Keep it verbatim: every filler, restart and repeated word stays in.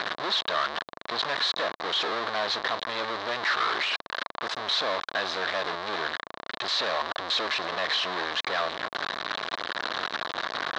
This done, his next step was to organize a company of adventurers, with himself as their head and leader, to sail in search of the next year's galleon.